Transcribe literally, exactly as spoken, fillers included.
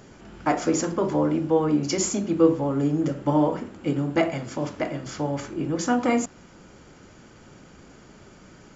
like for example volleyball, you just see people volleying the ball, you know, back and forth, back and forth, you know, sometimes